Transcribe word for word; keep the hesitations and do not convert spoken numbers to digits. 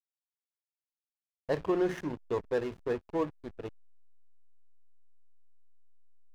È conosciuto per i suoi colpi precisi.